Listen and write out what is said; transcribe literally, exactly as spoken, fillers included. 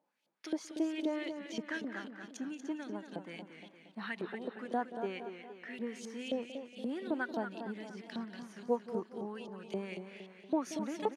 としている時間が一日の中でやはり多くなってくるし、家の中にいる時間がすごく多いので、もうそれだ